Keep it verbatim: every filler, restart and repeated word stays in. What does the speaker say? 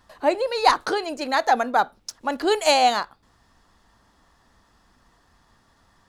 เฮ้ยนี่ไม่อยากขึ้นจริงๆนะแต่มันแบบมันขึ้นเองอะ